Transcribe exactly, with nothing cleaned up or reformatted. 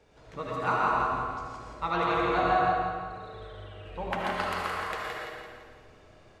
¿Dónde está? Ah, vale, que hay que